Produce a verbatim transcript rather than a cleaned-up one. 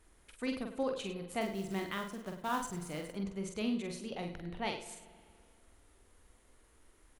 Freak of fortune had sent these men out of the fastnesses into this dangerously open place.